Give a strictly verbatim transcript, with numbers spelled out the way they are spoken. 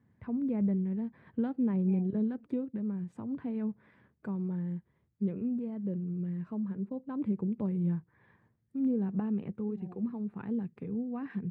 thống gia đình rồi đó. Lớp này nhìn lên lớp trước để mà sống theo. Còn mà những gia đình mà không hạnh phúc lắm thì cũng tùy à. Giống như là ba mẹ tôi thì cũng không phải là kiểu quá hạnh